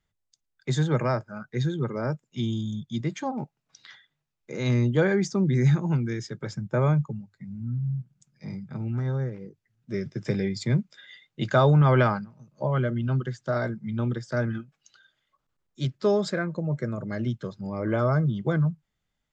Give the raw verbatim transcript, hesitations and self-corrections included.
Eso es verdad, ¿ah? Eso es verdad. Y, y de hecho, eh, yo había visto un video donde se presentaban como que en un, en- a un medio de, de- de televisión y cada uno hablaba, ¿no? Hola, mi nombre es tal, mi nombre es tal, mi nom-". Y todos eran como que normalitos, ¿no? Hablaban y bueno.